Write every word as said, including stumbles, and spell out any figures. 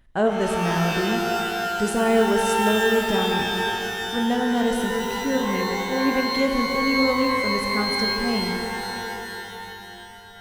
Of this malady, Desire was slowly dying, for no medicine could cure him or even give him any relief from his constant pain.